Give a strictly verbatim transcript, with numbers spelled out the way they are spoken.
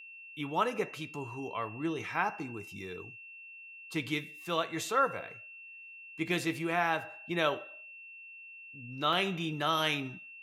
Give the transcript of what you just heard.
you want to get people who are really happy with you to give fill out your survey. Because if you have, you know, ninety-nine